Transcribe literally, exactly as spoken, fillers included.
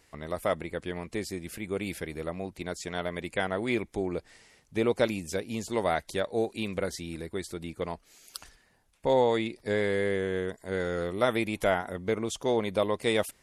nella fabbrica piemontese di frigoriferi della multinazionale americana Whirlpool delocalizza in Slovacchia o in Brasile, questo dicono. Poi eh, eh, La Verità, Berlusconi dall'ok a